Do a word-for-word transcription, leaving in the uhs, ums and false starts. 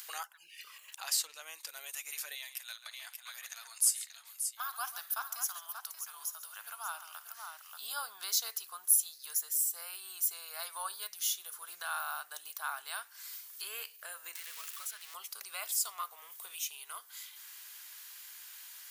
una assolutamente una meta che rifarei anche l'Albania, che magari te la consiglio, la consiglio. Ma guarda, infatti io sono molto curiosa, dovrei provarla, provarla. Io invece ti consiglio, se sei se hai voglia di uscire fuori da, dall'Italia e eh, vedere qualcosa di molto diverso ma comunque vicino,